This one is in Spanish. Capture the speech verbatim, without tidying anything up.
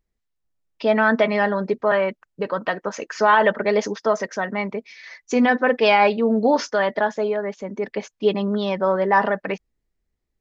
que no han tenido algún tipo de, de contacto sexual o porque les gustó sexualmente, sino porque hay un gusto detrás de ello de sentir que tienen miedo de la represión